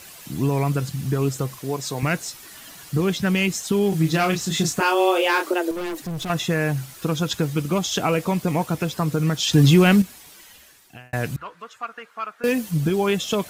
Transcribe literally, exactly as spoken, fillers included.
Lowlanders Białystok Warsaw Mecz. Byłeś na miejscu, widziałeś co się stało, ja akurat byłem w tym czasie troszeczkę w Bydgoszczy, ale kątem oka też tam ten mecz śledziłem. Do, do czwartej kwarty było jeszcze ok,